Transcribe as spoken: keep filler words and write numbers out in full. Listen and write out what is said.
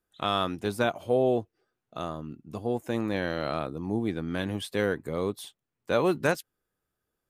Um, there's that whole, um, the whole thing there, uh, the movie, The Men Who Stare at Goats. That was that's